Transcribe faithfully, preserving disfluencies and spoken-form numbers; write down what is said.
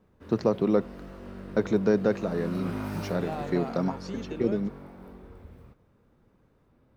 تطلع تقول لك اكل الدايت ده اكل عيانين، مش عارف ايه لا وبتاع، لا ما لا، في حسيتش كده. دلوقتي